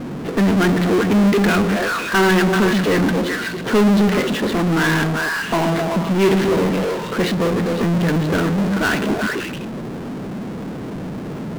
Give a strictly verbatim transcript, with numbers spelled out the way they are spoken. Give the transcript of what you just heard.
and it went through Indigo, and I am posting tons of pictures on there of beautiful crystals and gemstones that I keep.